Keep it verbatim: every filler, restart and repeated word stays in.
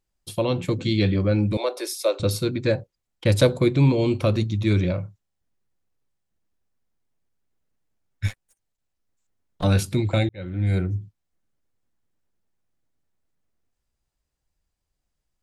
falan çok iyi geliyor. Ben domates salçası bir de ketçap koydum mu onun tadı gidiyor ya. Alıştım kanka bilmiyorum.